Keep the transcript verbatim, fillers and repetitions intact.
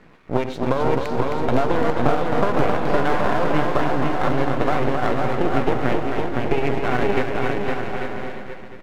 which loads another, another program. So now all of these buttons on this device are completely different based on a different